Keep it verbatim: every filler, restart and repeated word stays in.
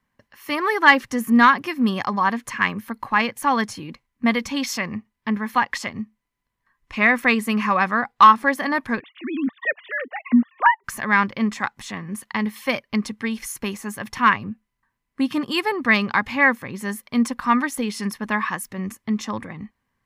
Family life does not give me a lot of time for quiet solitude, meditation, and reflection. Paraphrasing, however, offers an approach around interruptions and fit into brief spaces of time. We can even bring our paraphrases into conversations with our husbands and children.